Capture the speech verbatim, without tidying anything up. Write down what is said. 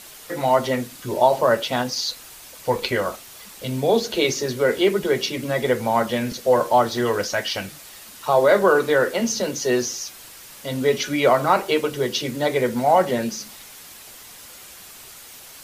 margin to offer a chance for cure. In most cases, we're able to achieve negative margins or R zero resection. However, there are instances in which we are not able to achieve negative margins